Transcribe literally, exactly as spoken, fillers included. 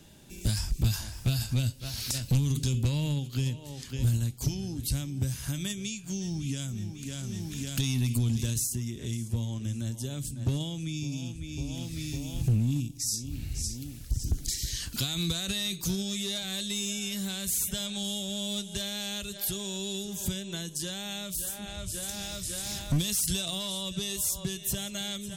به به به به مرغ باغ ملکوتم به همه میگویم غیر گل دسته ایوان نجف بامی نیست. قنبر کوی علی هستم و در طوف نجف مثل آبس به تنم